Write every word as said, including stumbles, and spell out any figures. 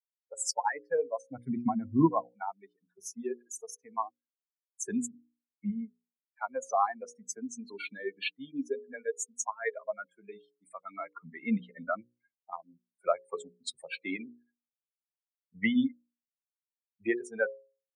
Das Zweite, was natürlich meine Hörer unheimlich interessiert, ist das Thema Zinsen. Wie kann es sein, dass die Zinsen so schnell gestiegen sind in der letzten Zeit, aber natürlich die Vergangenheit können wir eh nicht ändern. Ähm, vielleicht versuchen zu verstehen. Wie wird es in der